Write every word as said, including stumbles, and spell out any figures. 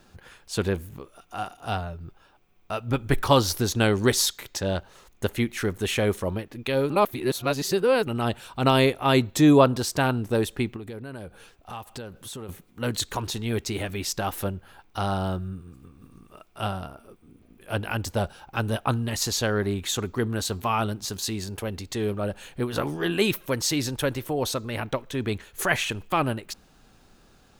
sort of uh, um, uh, but because there's no risk to the future of the show from it, go, no, this as you said, and I and I, I do understand those people who go, no, no, after sort of loads of continuity heavy stuff and um uh and and the and the unnecessarily sort of grimness and violence of season twenty-two, and like, it was a relief when season twenty-four suddenly had Doctor Who being fresh and fun and ex-